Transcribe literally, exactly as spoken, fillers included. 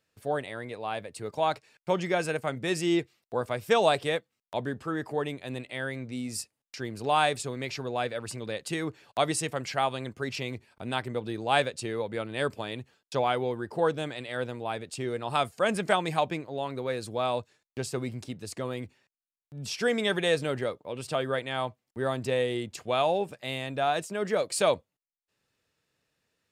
before and airing it live at two o'clock. Told you guys that if I'm busy or if I feel like it, I'll be pre-recording and then airing these streams live. So we make sure we're live every single day at two. Obviously, if I'm traveling and preaching, I'm not going to be able to be live at two. I'll be on an airplane. So I will record them and air them live at two. And I'll have friends and family helping along the way as well, just so we can keep this going. Streaming every day is no joke. I'll just tell you right now, we're on day twelve, and uh, it's no joke. So